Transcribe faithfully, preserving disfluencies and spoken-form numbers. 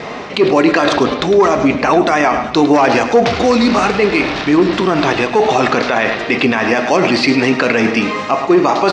के बॉडीगार्ड्स को थोड़ा भी डाउट आया तो वो आलिया को गोली मार देंगे। मेहुल तुरंत आलिया को कॉल करता है, लेकिन आलिया कॉल रिसीव नहीं कर रही थी। अब कोई वापस